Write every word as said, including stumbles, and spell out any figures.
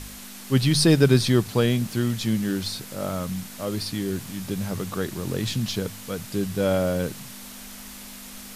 Would you say that as you were playing through juniors, um, obviously you're, you didn't have a great relationship, but did uh,